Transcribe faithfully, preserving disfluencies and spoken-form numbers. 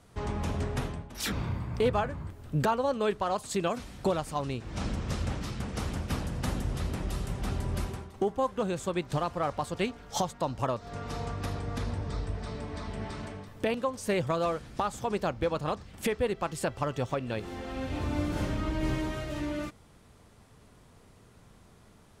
এইবাৰ গালৱা নৈৰ পাৰত চীনৰ কলা চাউনি উপগ্ৰহীয় ছবিত ধৰা পৰাৰ পাছতেই সষ্টম ভাৰত পেংগং চে হ্ৰদৰ পাঁচশ মিটাৰ ব্যৱধানত ফেপেৰি পাতিছে ভাৰতীয় সৈন্যই